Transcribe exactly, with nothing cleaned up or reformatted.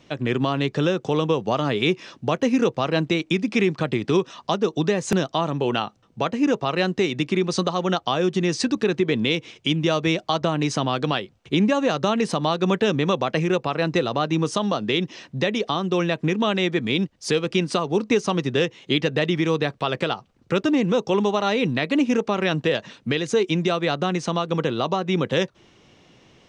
නිර්මාණය කළ කොළඹ වරායේ බටහිර පර්යන්තයේ ඉදිකිරීම් කටයුතු අද උදෑසන ආරම්භ වුණා. බටහිර පර්යන්තයේ ඉදිකිරීම සඳහා වන ආයෝජනය සිදු කර තිබෙන්නේ ඉන්දියාවේ අදානි සමාගමයි. ඉන්දියාවේ අදානි සමාගමට මෙම බටහිර පර්යන්තය ලබා දීම සම්බන්ධයෙන් දැඩි ආందోලනයක් නිර්මාණය වෙමින් සේවකින් සහ වෘත්තීය සමිතිද ඊට දැඩි විරෝධයක් පළ කළා. ප්‍රථමයෙන්ම කොළඹ වරායේ නැගෙනහිර පර්යන්තය මෙලෙස ඉන්දියාවේ අදානි සමාගමට ලබා දීමට